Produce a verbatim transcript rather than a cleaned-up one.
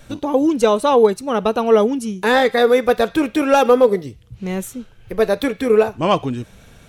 Toto aonjy aho sa oe tsy mona batagno la onjy. Eh kay mo ibata turu-turu la mama kunji. Merci. Ibata turu-turu la. Mama kunji.